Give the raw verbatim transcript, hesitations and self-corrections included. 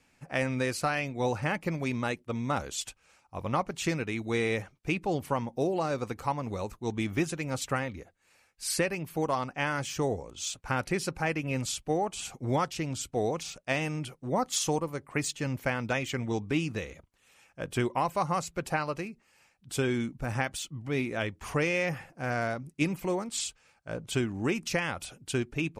And they're saying, well, how can we make the most of an opportunity where people from all over the Commonwealth will be visiting Australia, setting foot on our shores, participating in sport, watching sport, and what sort of a Christian foundation will be there uh, to offer hospitality, to perhaps be a prayer uh, influence, uh, to reach out to people